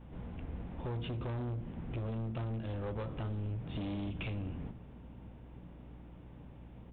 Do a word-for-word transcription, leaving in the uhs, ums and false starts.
Ho Chi Kong, Joel Tan and Robert Tan Jee Keng.